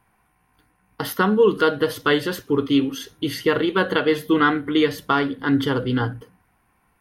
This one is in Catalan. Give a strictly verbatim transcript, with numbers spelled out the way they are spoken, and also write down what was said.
Està envoltat d'espais esportius i s'hi arriba a través d'un ampli espai enjardinat.